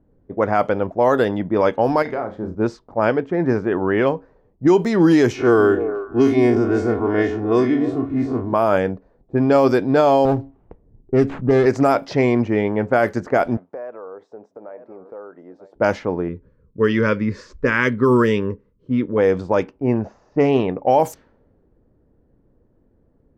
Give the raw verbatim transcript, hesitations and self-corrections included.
what happened in Florida, and you'd be like, oh my gosh, is this climate change? Is it real? You'll be reassured looking into this information. It'll give you some peace of mind to know that no, it's it's not changing. In fact, it's gotten better since the nineteen thirties, especially, where you have these staggering heat waves, like insane, off